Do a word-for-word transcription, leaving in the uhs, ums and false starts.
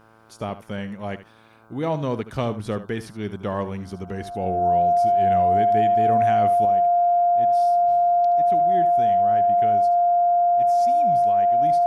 stop thing. Like, we all know the Cubs are basically the darlings of the baseball world. You know, they they, they don't have, like, it's it's a weird thing, right? Because it seems like, at least